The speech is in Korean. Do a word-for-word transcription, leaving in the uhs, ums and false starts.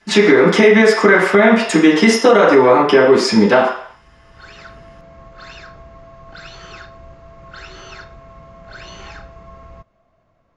지금 케이비에스 쿨 에프엠 비투비 키스터 라디오와 함께하고 있습니다.